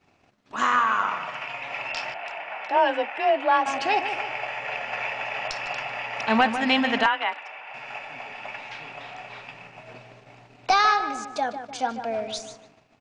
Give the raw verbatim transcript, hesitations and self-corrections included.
Wow. That was a good last trick. And what's the name of the dog act? Dogs Jump Jumpers.